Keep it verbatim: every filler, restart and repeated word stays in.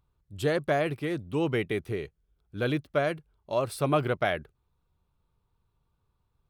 جے paid کے دو بیٹے تھے، للت پیڈ اور سمگرا پیڈ۔